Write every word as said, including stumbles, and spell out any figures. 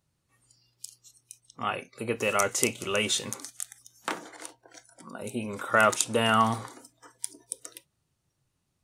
Like, look at that articulation. Like, he can crouch down.